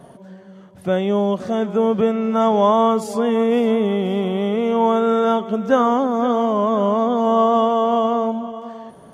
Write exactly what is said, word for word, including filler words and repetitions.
فيؤخذ بالنواصي والأقدام